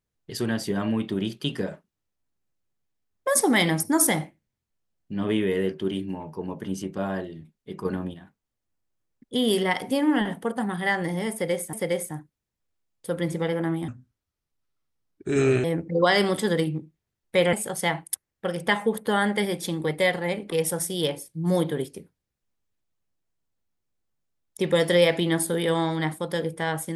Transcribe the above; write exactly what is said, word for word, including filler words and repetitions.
Es una ciudad muy turística, Más o menos, no sé. no vive del turismo como principal economía. Y la, tiene una de las puertas más grandes, debe ser esa, ser esa, su principal economía. Eh, Eh, igual hay mucho turismo. Pero es, o sea, porque está justo antes de Cinque Terre, que eso sí es muy turístico. Tipo, el otro día Pino subió una foto que estaba haciendo